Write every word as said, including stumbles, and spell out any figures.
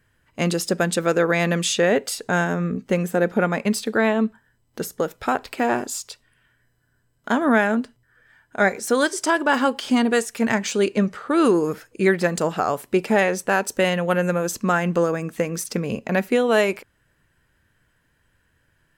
and just a bunch of other random shit. Um, things that I put on my Instagram, the Spliff Podcast. I'm around. All right, so let's talk about how cannabis can actually improve your dental health, because that's been one of the most mind-blowing things to me. And I feel like